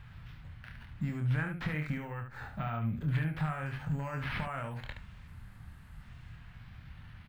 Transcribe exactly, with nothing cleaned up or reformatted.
You would then take your um, Vintage large file